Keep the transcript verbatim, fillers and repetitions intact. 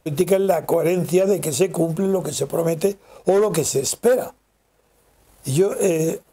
política es la coherencia de que se cumple lo que se promete o lo que se espera. Y yo, eh,